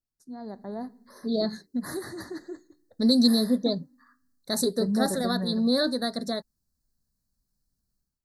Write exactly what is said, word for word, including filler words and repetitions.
ya kayak. Iya. Mending gini aja deh. Kasih tugas lewat Bener-bener. email, kita kerjakan.